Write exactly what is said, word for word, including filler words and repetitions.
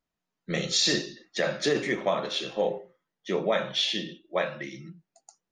每次讲这句话的时候就万事万灵